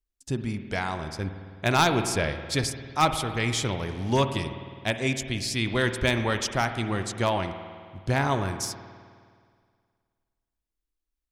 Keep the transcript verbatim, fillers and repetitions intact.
to be balanced. And, and I would say, just observationally looking at H P C, where it's been, where it's tracking, where it's going, balance